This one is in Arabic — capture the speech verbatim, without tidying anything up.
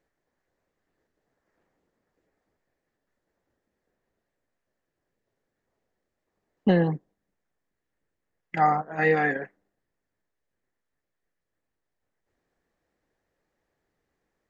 امم. اه، ايوه ايوه.